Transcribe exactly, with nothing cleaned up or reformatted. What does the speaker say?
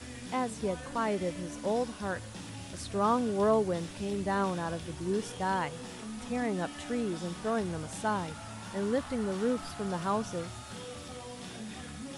As he had quieted his old heart, a strong whirlwind came down out of the blue sky, tearing up trees and throwing them aside, and lifting the roofs from the houses.